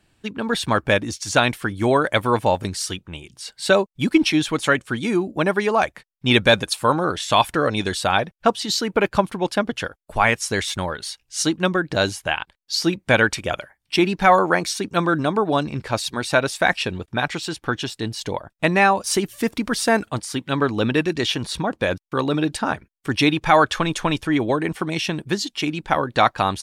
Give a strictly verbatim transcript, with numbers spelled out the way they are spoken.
Sleep Number Smart Bed is designed for your ever-evolving sleep needs, so you can choose what's right for you whenever you like. Need a bed that's firmer or softer on either side? Helps you sleep at a comfortable temperature. Quiets their snores. Sleep Number does that. Sleep better together. J D Power ranks Sleep Number number one in customer satisfaction with mattresses purchased in-store. And now, save fifty percent on Sleep Number limited edition smart beds for a limited time. For J D Power twenty twenty-three award information, visit j d power dot com